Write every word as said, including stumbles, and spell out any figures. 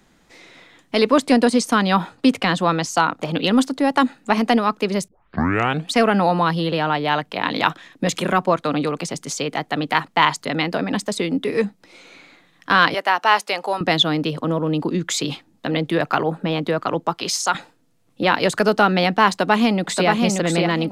Eli Posti on tosissaan jo pitkään Suomessa tehnyt ilmastotyötä, vähentänyt aktiivisesti, seurannut omaa hiilijalanjälkeään ja myöskin raportoinut julkisesti siitä, että mitä päästöjä meidän toiminnasta syntyy. Ää, ja tämä päästöjen kompensointi on ollut niin kuin yksi tämmöinen työkalu meidän työkalupakissa. Ja jos katsotaan meidän päästövähennyksiä, missä me mennään niin